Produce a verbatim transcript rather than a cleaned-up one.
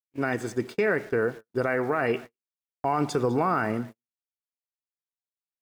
recognizes the character that I write onto the line